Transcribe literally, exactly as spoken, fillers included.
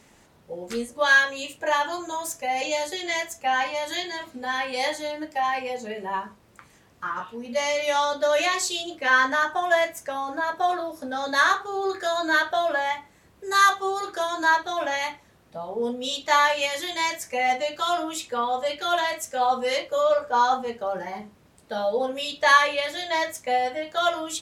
Uwizgłami w prawą nóżkę jeżynecka, jeżynewna, jeżynka, jeżyna. A pójdę jo do Jasińka na polecko, na poluchno, na pólko, na pole, na pólko, na pole. To on mi ta jeżyneckę wykoluśko, wykolecko, wykulko, wykole. To on mi ta jeżyneckę wykoluśko.